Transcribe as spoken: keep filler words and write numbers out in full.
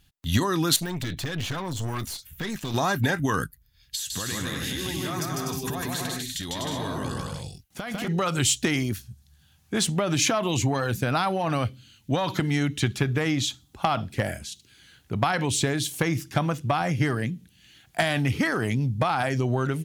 You're listening to Ted Shuttlesworth's Faith Alive Network, spreading the healing gospel of Christ to our world. Thank you, Brother Steve. This is Brother Shuttlesworth, and I want to welcome you to today's podcast. The Bible says, faith cometh by hearing, and hearing by the word of